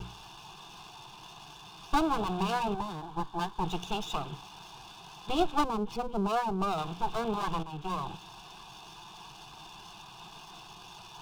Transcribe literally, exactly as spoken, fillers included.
Some women marry men with less education. These women tend to marry men who earn more than they do.